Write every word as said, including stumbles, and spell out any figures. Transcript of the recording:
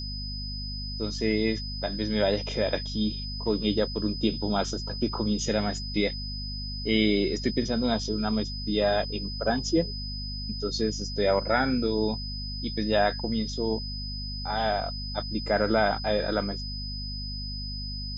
Entonces, tal vez me vaya a quedar aquí con ella por un tiempo más hasta que comience la maestría. Eh, estoy pensando en hacer una maestría en Francia, entonces estoy ahorrando y pues ya comienzo a aplicar a la, a, a la maestría